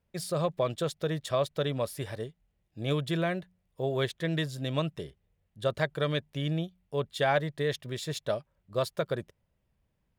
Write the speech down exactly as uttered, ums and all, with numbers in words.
ଉଣେଇଶଶହ ପଞ୍ଚସ୍ତରି ଛଅସ୍ତରି ମସିହାରେ ନ୍ୟୁଜିଲାଣ୍ଡ ଓ ୱେଷ୍ଟଇଣ୍ଡିଜ୍ ନିମନ୍ତେ ଯଥାକ୍ରମେ ତିନି ଓ ଚାରି ଟେଷ୍ଟ ବିଶିଷ୍ଟ ଗସ୍ତ କରିଥିଲେ ।